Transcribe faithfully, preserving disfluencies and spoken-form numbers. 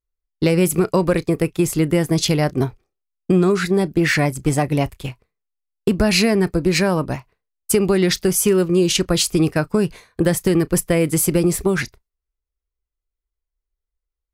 Для ведьмы-оборотня такие следы означали одно — нужно бежать без оглядки. И Бажена побежала бы, тем более что силы в ней еще почти никакой, достойно постоять за себя не сможет.